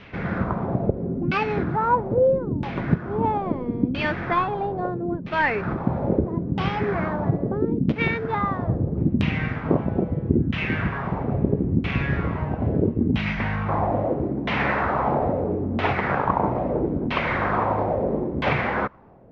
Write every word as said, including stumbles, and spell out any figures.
That is Brazil. Yeah. And you're sailing on what boat? My panda.